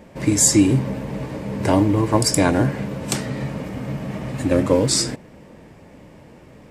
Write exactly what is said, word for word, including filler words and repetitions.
P C, download from scanner, and there it goes.